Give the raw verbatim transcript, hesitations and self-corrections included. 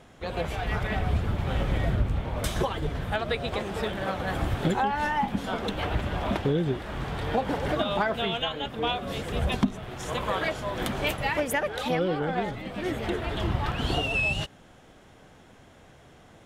Got this. I don't think he can zoom around there. Uh, what is it? What the, what no, the no, not, not the biofreeze. He's got the sticker on his shoulder. Wait, is that a camera? Oh, right. What is it?